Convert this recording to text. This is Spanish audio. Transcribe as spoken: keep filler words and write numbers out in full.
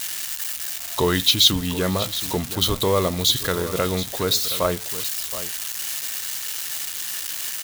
Koichi Sugiyama compuso toda la música de Dragon Quest cinco.